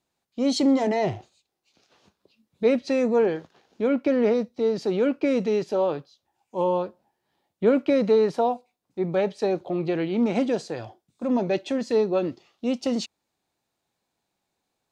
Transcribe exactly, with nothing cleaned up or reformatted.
이십 년에 매입 수익을 열 개를 대해서 열 개에 대해서 어 열 개에 대해서 이 매입 수익 공제를 이미 해줬어요. 그러면 매출 수익은 이천십